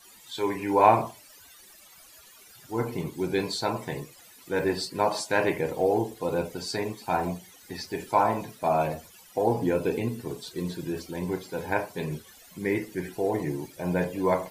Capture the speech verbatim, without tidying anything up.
So you are working within something that is not static at all, but at the same time is defined by all the other inputs into this language that have been made before you, and that you are